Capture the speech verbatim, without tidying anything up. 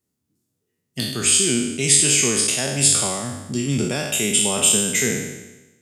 In pursuit, Ace destroys Cadby's car, leaving the Batcave lodged in a tree.